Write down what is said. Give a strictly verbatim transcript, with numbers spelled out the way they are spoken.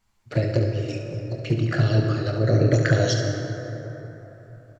prendermi un po' più di calma e lavorare da casa.